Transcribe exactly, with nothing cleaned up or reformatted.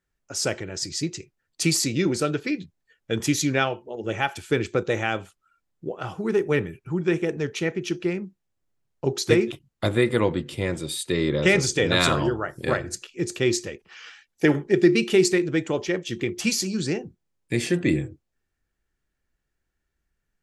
a second S E C team. T C U is undefeated, and T C U now, well, they have to finish, but they have, who are they? Wait a minute, who do they get in their championship game? Oak State. I think it'll be Kansas State. Kansas State. Now. I'm sorry, you're right. Yeah. Right, it's it's K State. They if they beat K State in the Big twelve championship game, T C U's in. They should be in.